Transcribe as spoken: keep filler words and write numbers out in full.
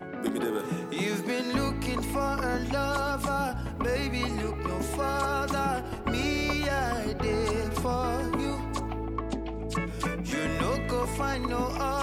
You've been looking for a lover, baby, look no further. Me, I did for you. You no go find no other.